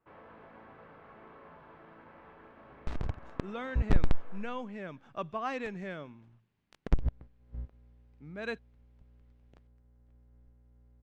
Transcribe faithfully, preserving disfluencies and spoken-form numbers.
Learn Him, know Him, abide in Him. Meditate